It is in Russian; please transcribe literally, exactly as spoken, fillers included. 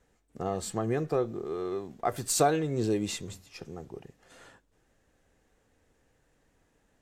с момента официальной независимости Черногории.